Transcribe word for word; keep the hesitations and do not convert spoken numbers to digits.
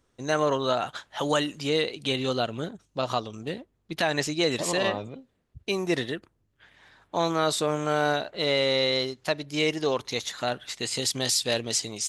Ne var orada Haval diye geliyorlar mı? Bakalım bir. Bir tanesi Tamam gelirse abi. indiririm. Ondan sonra eee tabii diğeri de ortaya çıkar. İşte ses mes vermesini